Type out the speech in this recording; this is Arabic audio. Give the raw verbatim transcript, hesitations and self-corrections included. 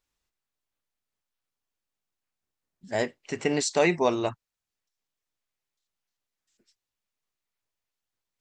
لعبت تنس طيب ولا؟